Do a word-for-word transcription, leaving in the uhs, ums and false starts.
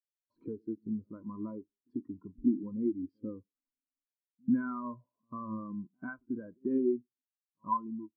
care system, it's like my life took a complete one eighty. So now, um, after that day, I only moved